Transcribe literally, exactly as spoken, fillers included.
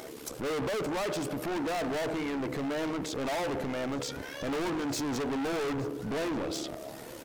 They were both righteous before God, walking in the commandments, in all the commandments and ordinances of the Lord, blameless.